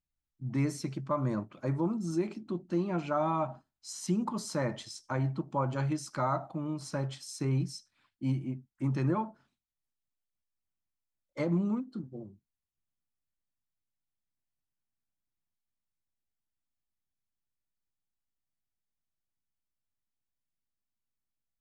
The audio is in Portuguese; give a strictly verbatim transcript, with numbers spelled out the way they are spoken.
desse equipamento. Aí vamos dizer que tu tenha já cinco sets, aí tu pode arriscar com um set seis e, e- entendeu? É muito bom.